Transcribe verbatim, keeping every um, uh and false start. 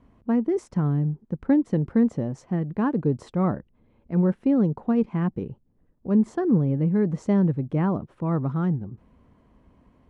By this time, the prince and princess had got a good start and were feeling quite happy, when suddenly they heard the sound of a gallop far behind them.